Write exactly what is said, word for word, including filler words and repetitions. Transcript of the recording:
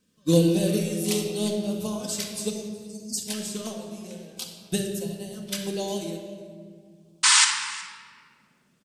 گلبری زیدن به پاشم زمینیز خوشحالیه به تنم مولایه